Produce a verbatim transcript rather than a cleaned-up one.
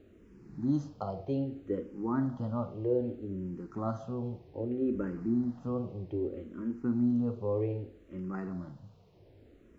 These are things that one cannot learn in the classroom, only by being thrown into an unfamiliar foreign environment.